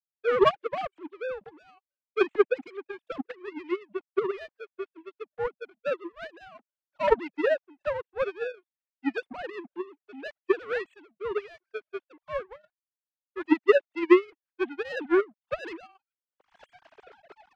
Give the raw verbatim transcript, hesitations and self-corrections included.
There are lots of options available now. But if you're thinking that there's something that you need that's really inconsistent with the support that it doesn't right now, call D T S and tell us what it is. You just might influence the next generation of building access system hardware. For D T S T V, this is Andrew, signing off.